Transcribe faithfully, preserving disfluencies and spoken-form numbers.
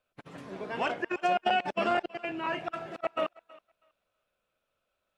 నాయకత్వం